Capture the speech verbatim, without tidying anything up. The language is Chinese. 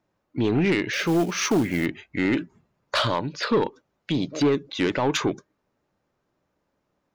明日书数语于堂侧壁间绝高处。